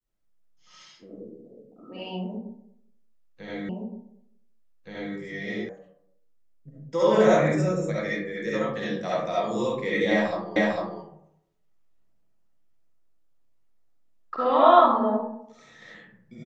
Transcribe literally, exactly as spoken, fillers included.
Amén. Que todas las risas hasta que entendieron que el tartamudo quería jamón. ¿Cómo?